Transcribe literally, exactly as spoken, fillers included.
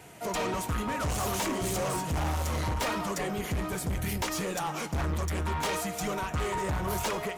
Como los primeros auxilios. Tanto que mi gente es mi trinchera, tanto que tu posición aérea no es lo que